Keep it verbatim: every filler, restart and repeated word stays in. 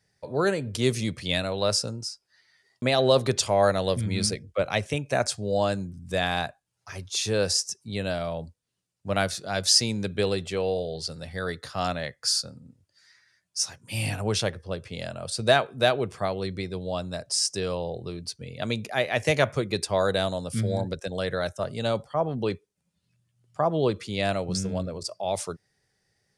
We're going to give you piano lessons. I mean, I love guitar and I love mm-hmm. music, but I think that's one that I just, you know, when I've, I've seen the Billy Joels and the Harry Connicks, and it's like, man, I wish I could play piano. So that, that would probably be the one that still eludes me. I mean, I, I think I put guitar down on the mm-hmm. form, but then later I thought, you know, probably, probably piano was mm-hmm. the one that was offered.